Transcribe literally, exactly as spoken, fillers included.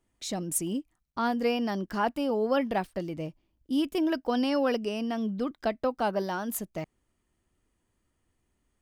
ಕ್ಷಮ್ಸಿ, ಆದ್ರೆ ನನ್ ಖಾತೆ ಓವರ್‌ಡ್ರಾಫ್ಟಲ್ಲಿದೆ, ಈ ತಿಂಗ್ಳ ಕೊನೇ ಒಳ್ಗೆ ನಂಗ್ ದುಡ್ಡ್ ಕಟ್ಟೋಕಾಗಲ್ಲ ಅನ್ಸತ್ತೆ.